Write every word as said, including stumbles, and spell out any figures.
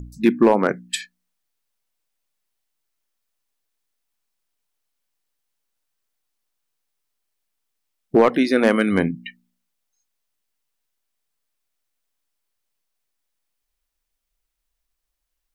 diplomat. What is an amendment?